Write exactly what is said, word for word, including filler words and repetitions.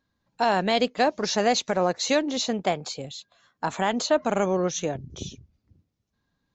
A Amèrica procedeix per eleccions i sentències; a França per revolucions.